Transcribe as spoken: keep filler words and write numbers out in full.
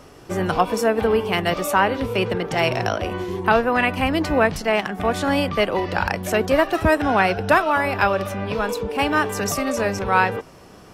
In the office over the weekend, I decided to feed them a day early. However, when I came into work today, unfortunately, they'd all died. So I did have to throw them away, but don't worry, I ordered some new ones from Kmart, so as soon as those arrive,